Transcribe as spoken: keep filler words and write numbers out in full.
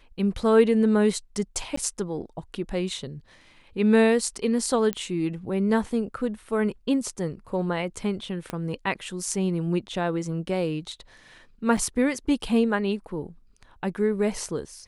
employed in the most detestable occupation, immersed in a solitude where nothing could for an instant call my attention from the actual scene in which I was engaged, my spirits became unequal. I grew restless.